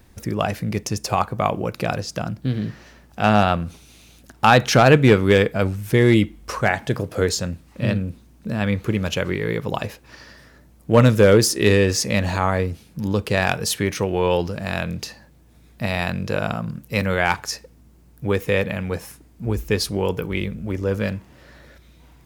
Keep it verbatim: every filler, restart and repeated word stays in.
through life and get to talk about what God has done. Mm-hmm. Um, I try to be a, re- a very practical person in, mm-hmm. I mean, pretty much every area of life. One of those is in how I look at the spiritual world and and um, interact with it and with with this world that we, we live in.